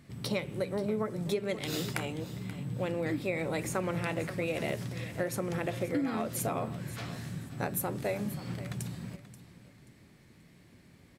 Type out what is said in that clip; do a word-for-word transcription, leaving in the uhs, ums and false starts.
can't, like, we weren't given anything when we're here. Like, someone had to create it, or someone had to figure it out. So that's something.